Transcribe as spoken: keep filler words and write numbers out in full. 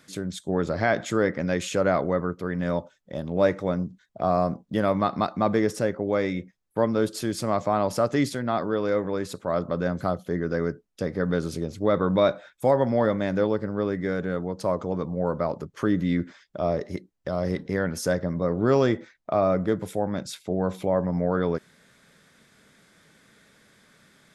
Eastern scores a hat trick, and they shut out Weber three nil in Lakeland. Um, you know, my, my, my biggest takeaway from those two semifinals, Southeastern, not really overly surprised by them. Kind of figured they would take care of business against Weber. But Florida Memorial, man, they're looking really good. Uh, we'll talk a little bit more about the preview uh, uh, here in a second. But really uh, good performance for Florida Memorial.